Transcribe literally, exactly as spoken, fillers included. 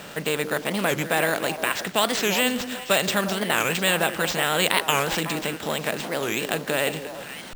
or David Griffin, who might be better at like basketball decisions, but in terms of the management of that personality, I honestly do think Pelinka is really a good